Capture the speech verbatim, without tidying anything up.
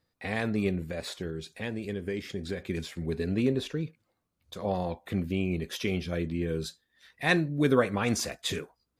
and the investors and the innovation executives from within the industry to all convene, exchange ideas, and with the right mindset too.